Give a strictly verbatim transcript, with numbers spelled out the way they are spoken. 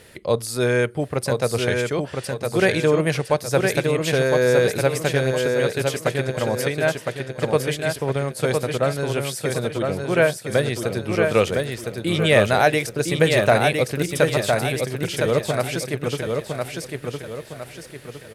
Od pół procenta do sześciu procent. W górę idą również opłaty za wystawienie przez pakiety promocyjne. Te podwyżki spowodują, co jest naturalne, że wszystkie ceny pójdą w górę, będzie niestety dużo drożej. I nie, na AliExpress nie będzie taniej, od lipca będzie taniej, od lipca roku na wszystkie produkty.